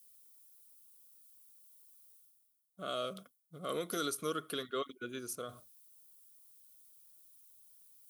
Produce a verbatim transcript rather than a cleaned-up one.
آه. آه، ممكن السنوركلينج هو اللذيذ الصراحة.